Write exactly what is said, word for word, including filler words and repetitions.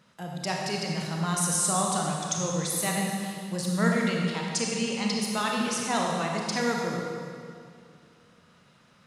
abducted in the Hamas assault on October seventh, was murdered in captivity, and his body is held by the terror group.